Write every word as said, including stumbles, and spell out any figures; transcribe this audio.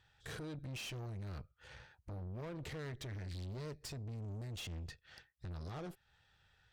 could be showing up, but one character has yet to be mentioned, and a lot of